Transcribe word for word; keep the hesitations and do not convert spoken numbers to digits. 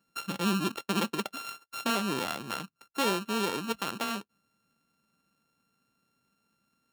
看得出来吗？这我不有一不长大。